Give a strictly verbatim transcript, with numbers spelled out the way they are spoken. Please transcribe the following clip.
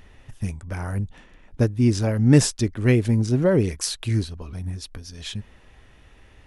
I think, Baron, that these are mystic ravings very excusable in his position.